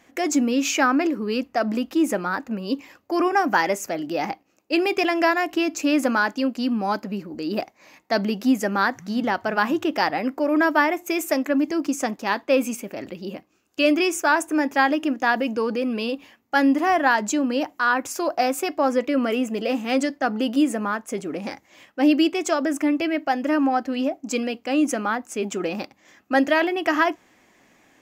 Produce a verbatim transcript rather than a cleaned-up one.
मरकज में शामिल हुए तबलीगी जमात में कोरोना वायरस फैल गया है। इनमें तेलंगाना के छह जमातियों की मौत भी हो गई है। तबलीगी जमात की लापरवाही के कारण कोरोना वायरस से संक्रमितों की संख्या तेजी से फैल रही है। केंद्रीय स्वास्थ्य मंत्रालय के मुताबिक दो दिन में पंद्रह राज्यों में आठ सौ ऐसे पॉजिटिव मरीज मिले हैं जो तबलीगी जमात से जुड़े हैं। वहीं बीते चौबीस घंटे में पंद्रह मौत हुई है, जिनमें कई जमात से जुड़े हैं। मंत्रालय ने कहा